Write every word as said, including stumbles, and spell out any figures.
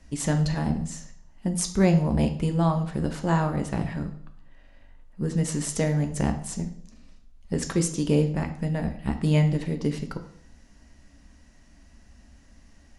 sometimes, and spring will make thee long for the flowers, I hope," was Missus Sterling's answer, as Christie gave back the note at the end of her difficult